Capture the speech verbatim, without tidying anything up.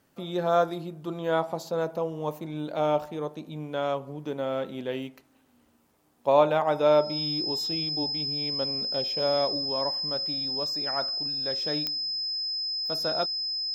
في هذه الدنيا حسنة وفي الآخرة إنا هدنا إليك قال عذابي أصيب به من أشاء ورحمتي وسعت كل شيء فسأكتب